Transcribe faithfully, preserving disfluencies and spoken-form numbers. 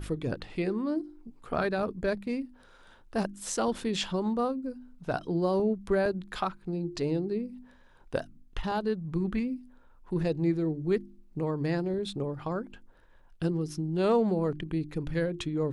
"Forget him?" cried out Becky. "That selfish humbug? That low-bred cockney dandy? That padded booby who had neither wit nor manners nor heart, and was no more to be compared to your